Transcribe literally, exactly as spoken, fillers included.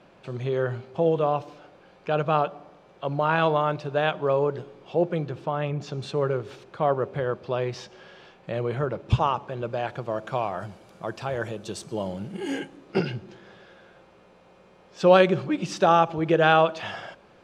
from here, pulled off, got about a mile onto that road, hoping to find some sort of car repair place, and we heard a pop in the back of our car. Our tire had just blown. So I, we stop, we get out,